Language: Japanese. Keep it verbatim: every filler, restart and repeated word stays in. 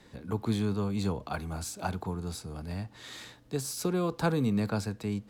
ろくじゅうど以上あります、アルコール度数はね。でそれを樽に寝かせていっ